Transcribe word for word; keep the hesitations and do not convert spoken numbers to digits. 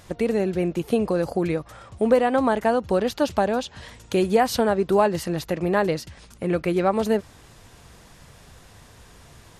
a partir del veinticinco de julio. Un verano marcado por estos paros que ya son habituales en las terminales. En lo que llevamos de